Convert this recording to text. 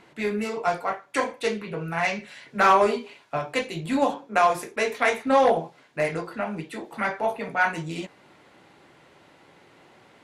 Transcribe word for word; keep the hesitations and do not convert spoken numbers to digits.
phiêu niêu ở có chốt trên bị đồng này đòi cái tỷ vua đòi sự đây thay nô để đôi khi nó bị chụp mai bóc trong ban là gì